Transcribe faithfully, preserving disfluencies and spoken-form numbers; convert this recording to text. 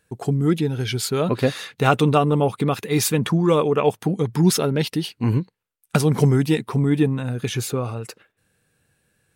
Komödienregisseur. Okay. Der hat unter anderem auch gemacht Ace Ventura oder auch Bruce Allmächtig. Mhm. Also ein Komödie, Komödienregisseur halt.